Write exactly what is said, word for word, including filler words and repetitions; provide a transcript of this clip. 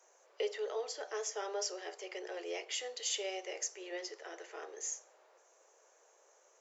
It will also ask farmers who have taken early action to share their experience with other farmers.